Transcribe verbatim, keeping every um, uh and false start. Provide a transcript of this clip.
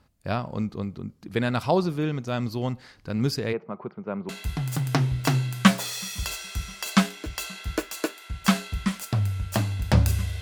Ja, und, und, und wenn er nach Hause will mit seinem Sohn, dann müsse er jetzt mal kurz mit seinem Sohn.